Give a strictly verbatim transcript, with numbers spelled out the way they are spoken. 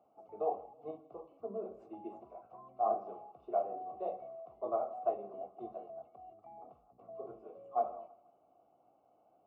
だけどに溶け込む スリーピースみたいな感じでも着られるので、こんなスタイリングもインタビューになってちょっとずつ、はい、あの